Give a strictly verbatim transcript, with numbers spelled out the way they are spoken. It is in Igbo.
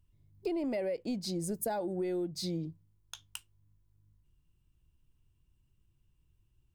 Gịnị mere i ji zụta uwe ojii?